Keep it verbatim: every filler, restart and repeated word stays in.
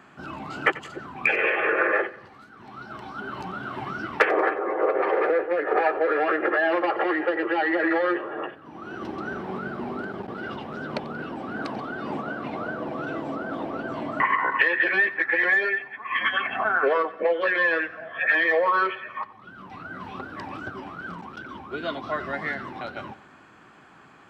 forty-one command, about forty seconds now, you got yours? Engine to come in, we're pulling in. Any orders? We're gonna park right here. Okay.